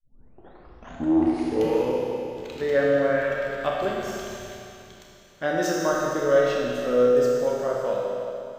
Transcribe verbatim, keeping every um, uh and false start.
for VMware uplinks. And this is my configuration for this port profile.